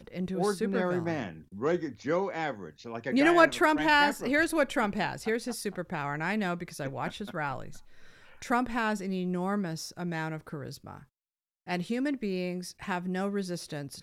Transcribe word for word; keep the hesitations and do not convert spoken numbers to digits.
into a ordinary man, regular Joe average. Like a you know what Trump has? Capra. Here's what Trump has. Here's his superpower, and I know because I watch his rallies. Trump has an enormous amount of charisma, and human beings have no resistance